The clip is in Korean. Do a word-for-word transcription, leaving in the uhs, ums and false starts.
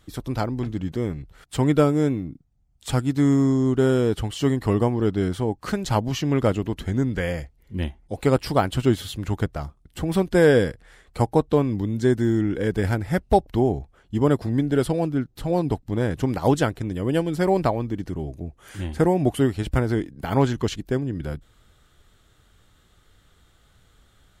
있었던 다른 분들이든 정의당은 자기들의 정치적인 결과물에 대해서 큰 자부심을 가져도 되는데 네. 어깨가 축 안 쳐져 있었으면 좋겠다. 총선 때 겪었던 문제들에 대한 해법도 이번에 국민들의 성원들, 성원 덕분에 좀 나오지 않겠느냐. 왜냐하면 새로운 당원들이 들어오고 네. 새로운 목소리가 게시판에서 나눠질 것이기 때문입니다.